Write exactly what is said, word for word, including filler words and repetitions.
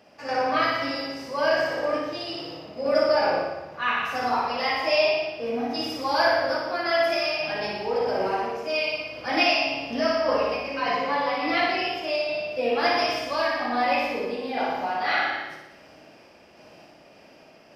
અક્ષરોમાંથી સ્વર ઓળખી બોર્ડ કરો. આ અક્ષરો આપેલા છે તેમાંથી સ્વર ઓળખવાના છે અને બોર્ડ કરવાનું છે અને લખો એટલે કે બાજુમાં લાઈન આપેલી છે તેમાં જે સ્વર તમારે શોધીને લખવાના